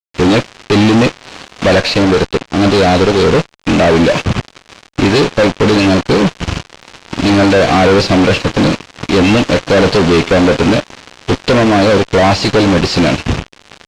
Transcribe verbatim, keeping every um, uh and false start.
കഴിഞ്ഞാൽ എല്ലിന് ബലക്ഷയം വരുത്തും. അങ്ങനത്തെ യാതൊരു കേടും ഉണ്ടാവില്ല. ഇത് കൈപ്പൊടി നിങ്ങൾക്ക് നിങ്ങളുടെ ആരോഗ്യ സംരക്ഷണത്തിന് എന്നും എക്കാലത്തും ഉപയോഗിക്കാൻ പറ്റുന്ന ഉത്തമമായ ഒരു ക്ലാസിക്കൽ മെഡിസിനാണ്.